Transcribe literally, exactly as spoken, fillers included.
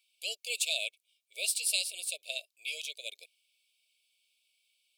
పోత్రేఝాడ్ west శాసనసభ నియోజకవర్గం.